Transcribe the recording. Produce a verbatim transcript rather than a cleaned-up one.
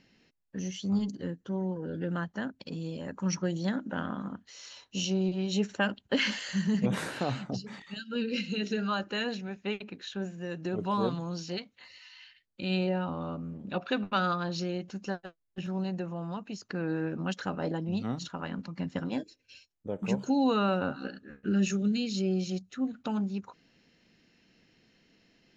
Je finis de tôt, heu, le matin et heu, quand je reviens, ben, j'ai j'ai faim. J'ai bien le matin, je me fais quelque chose de de bon à OK. manger et hem, après, ben, j'ai toute la journée devant moi puisque moi je travaille la Mmh nuit, je mh. travaille en tant qu'infirmière. Du D'accord. coup, heu, la journée, j'ai j'ai tout le temps libre.